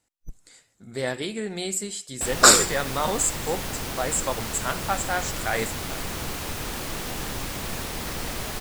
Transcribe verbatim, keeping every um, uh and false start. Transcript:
Wer regelmäßig die Sendung der Maus guckt, weiß, warum Zahnpasta Streifen hat.